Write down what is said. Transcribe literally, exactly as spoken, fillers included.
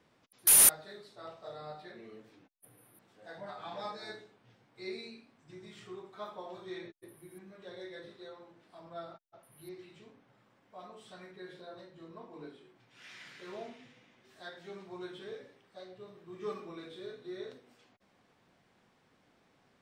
আছেন স্টাফ তারা আছেন। এখন আমাদের এই দিদির সুরক্ষা কবচে বিভিন্ন জায়গায় গেছি, যেমন আমরা গিয়ে কিছু মানুষ স্যানিটেশনের জন্য বলেছে এবং একজন বলেছে একজন দুজন বলেছে যে